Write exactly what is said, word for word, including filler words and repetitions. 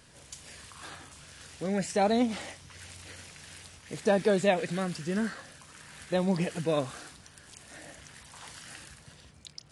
when we're studying, if Dad goes out with Mum to dinner, then we'll get the bow.